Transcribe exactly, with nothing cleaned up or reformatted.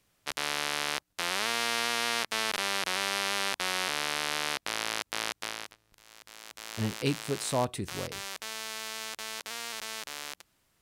and an eight-foot sawtooth wave.